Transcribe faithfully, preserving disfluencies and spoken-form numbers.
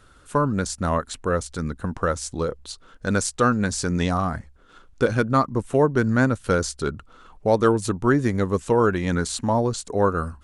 firmness now expressed in the compressed lips, and a sternness in the eye that had not before been manifested, while there was a breathing of authority in his smallest order.